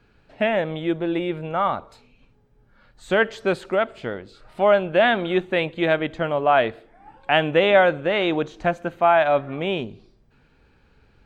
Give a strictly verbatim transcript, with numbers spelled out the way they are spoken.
Him you believe not. Search the Scriptures, for in them you think you have eternal life, and they are they which testify of me.